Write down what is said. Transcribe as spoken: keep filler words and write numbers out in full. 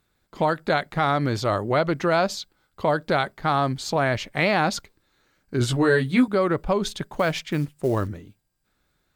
Clark dot com is our web address. Clark dot com slash ask is where you go to post a question for me.